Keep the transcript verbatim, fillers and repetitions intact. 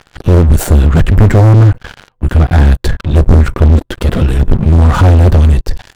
Here with the red computer armor, we're gonna add leopard gold to get a little bit more highlight on it,